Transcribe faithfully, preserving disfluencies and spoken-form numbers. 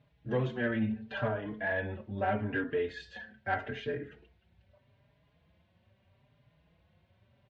rosemary, thyme, and lavender based aftershave.